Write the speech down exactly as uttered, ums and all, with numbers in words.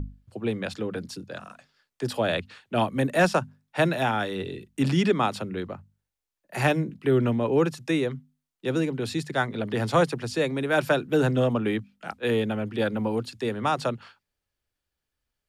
problem med at slå den tid der. Nej. Det tror jeg ikke. Nå, men altså, han er øh, elite-maratonløber. Han blev nummer otte til D M. Jeg ved ikke, om det var sidste gang, eller om det er hans højeste placering, men i hvert fald ved han noget om at løbe, ja. øh, når man bliver nummer otte til D M i maraton.